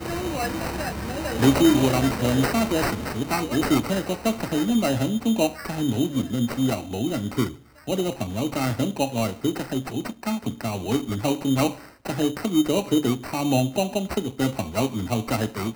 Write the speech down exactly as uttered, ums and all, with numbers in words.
每句湖南長沙嘅城市單位地區覺得係因為喺中國太冇言論自由、冇人權。我哋嘅朋友就係喺國內，佢就係組織家庭教會，然後仲有就係給予咗佢哋探望剛剛出獄嘅朋友，然後就係俾